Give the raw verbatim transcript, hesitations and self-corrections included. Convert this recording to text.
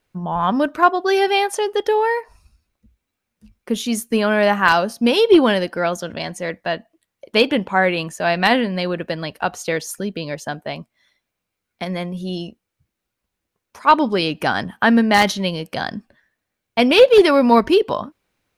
mom would probably have answered the door because she's the owner of the house. Maybe one of the girls would have answered, but they'd been partying, so I imagine they would have been like upstairs sleeping or something. And then he, probably a gun. I'm imagining a gun. And maybe there were more people.